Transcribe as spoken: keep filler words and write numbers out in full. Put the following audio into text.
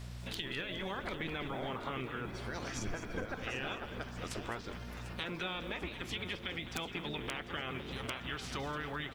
Thank you. Yeah, you are going to be number one hundred. Really? Yeah. That's impressive. And uh, maybe if you could just maybe tell people a little background about your story, where you